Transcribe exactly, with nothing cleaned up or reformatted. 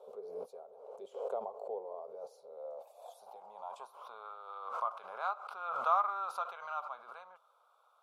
prezidențiale. Deci cam acolo avea să, să termine acest parteneriat, dar s-a terminat mai devreme.